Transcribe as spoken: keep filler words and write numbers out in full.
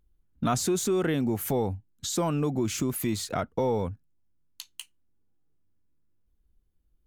Na so so rain go fall, sun no go show face at all.